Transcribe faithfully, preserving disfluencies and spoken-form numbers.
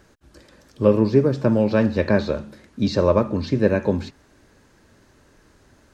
La Roser va estar molts anys a casa i se la va considerar com si